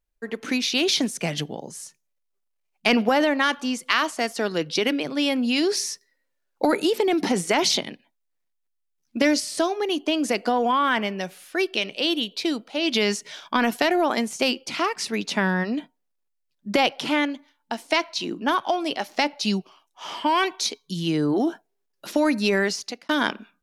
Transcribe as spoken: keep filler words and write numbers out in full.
depreciation schedules and whether or not these assets are legitimately in use or even in possession. There's so many things that go on in the freaking eighty-two pages on a federal and state tax return that can affect you, not only affect you, haunt you for years to come.